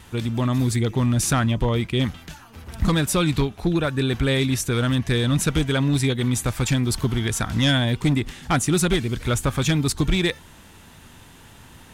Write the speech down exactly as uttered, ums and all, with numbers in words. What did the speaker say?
di buona musica con Sania, poi, che come al solito cura delle playlist. Veramente non sapete la musica che mi sta facendo scoprire Sania, eh? E quindi, anzi lo sapete perché la sta facendo scoprire